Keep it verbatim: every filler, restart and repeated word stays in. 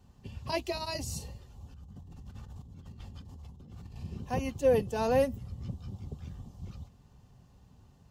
Hi guys, how you doing, darling?